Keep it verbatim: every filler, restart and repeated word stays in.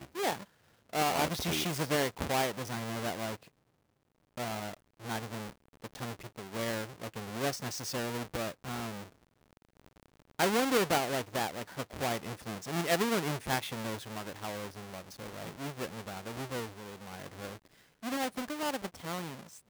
Yeah. Uh, obviously, she's a very quiet designer that, like, uh, not even a ton of people wear, like, in the U S necessarily, but, um, I wonder about, like, that, like, her quiet influence. I mean, everyone in fashion knows who Margaret Howell is and loves her, right? We've written about her. We've always really admired her. You know, I think a lot of Italians